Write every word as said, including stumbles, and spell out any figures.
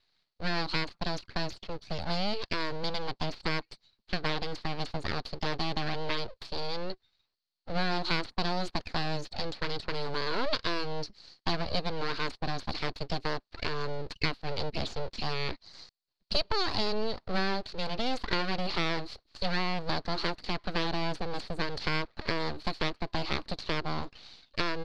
will have those closed completely, um, meaning that they stopped providing services altogether. There were nineteen rural hospitals that closed in twenty twenty alone, and there were even more hospitals that had to give up um, offering inpatient care. People in rural communities already have fewer local healthcare providers, and this is on top of the fact that they have to travel um,